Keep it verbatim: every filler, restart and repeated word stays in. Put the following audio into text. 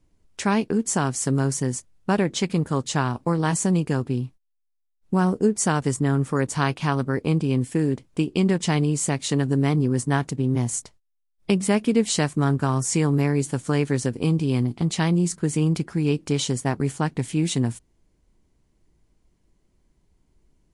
Try Utsav samosas, butter chicken kulcha or lasani gobi. While Utsav is known for its high-caliber Indian food, the Indo-Chinese section of the menu is not to be missed. Executive Chef Mangal Seal marries the flavors of Indian and Chinese cuisine to create dishes that reflect a fusion of